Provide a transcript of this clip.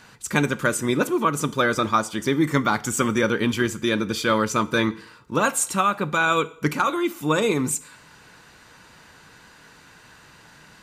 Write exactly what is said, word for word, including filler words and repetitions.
It's kind of depressing me. Let's move on to some players on hot streaks. Maybe we can come back to some of the other injuries at the end of the show or something. Let's talk about the Calgary Flames.